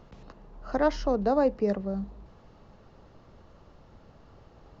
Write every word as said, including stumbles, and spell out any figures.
хорошо давай первую